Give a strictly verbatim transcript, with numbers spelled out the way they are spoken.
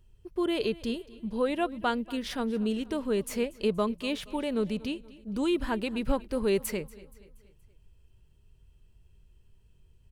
পুরে এটি ভৈরববাঙ্কির সঙ্গে মিলিত হয়েছে এবং কেশপুরে নদীটি দুই ভাগে বিভক্ত হয়েছে।